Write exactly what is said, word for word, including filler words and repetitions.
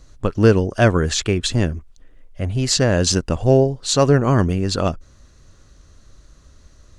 but little ever escapes him, and he says that the whole Southern army is up.